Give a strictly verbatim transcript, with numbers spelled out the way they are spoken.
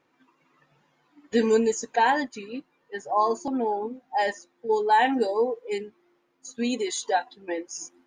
The municipality is also known as Pålänge in Swedish documents.